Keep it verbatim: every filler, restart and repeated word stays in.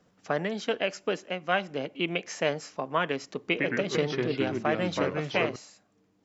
Financial experts advise that it makes sense for mothers to pay attention to their financial affairs.